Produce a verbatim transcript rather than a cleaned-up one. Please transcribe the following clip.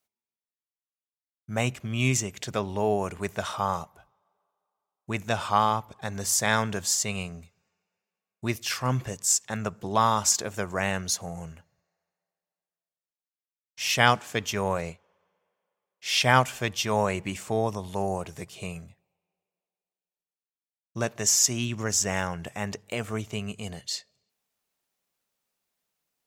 Make music to the Lord with the harp, with the harp and the sound of singing, with trumpets and the blast of the ram's horn. Shout for joy, shout for joy before the Lord the King. Let the sea resound and everything in it.